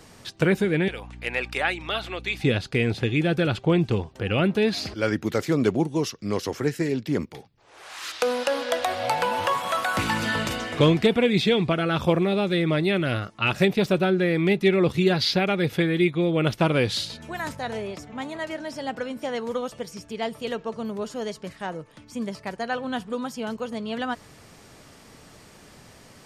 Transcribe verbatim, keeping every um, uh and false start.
trece de enero, en el que hay más noticias que enseguida te las cuento, pero antes... La Diputación de Burgos nos ofrece el tiempo. ¿Con qué previsión para la jornada de mañana? Agencia Estatal de Meteorología, Sara de Federico, buenas tardes. Buenas tardes. Mañana viernes en la provincia de Burgos persistirá el cielo poco nuboso o despejado, sin descartar algunas brumas y bancos de niebla